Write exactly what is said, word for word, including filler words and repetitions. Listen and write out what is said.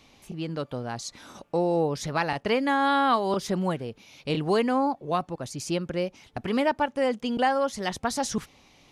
recibiendo todas. O se va la trena o se muere. El bueno, guapo casi siempre, la primera parte del tinglado se las pasa sufriendo